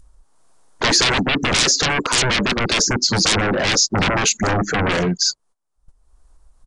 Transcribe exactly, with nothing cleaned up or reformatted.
Durch seine gute Leistung kam er währenddessen zu seinen ersten Länderspielen für Wales.